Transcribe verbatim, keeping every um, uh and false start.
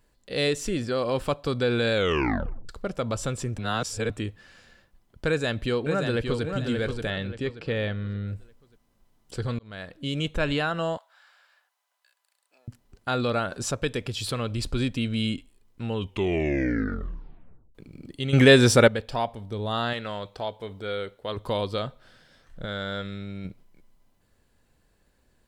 E sì, ho fatto delle scoperte abbastanza interessanti. Per esempio, per una esempio, delle cose una più delle divertenti cose, è che, mh, secondo me, in italiano... Allora, sapete che ci sono dispositivi molto... In inglese sarebbe top of the line o top of the qualcosa. Um,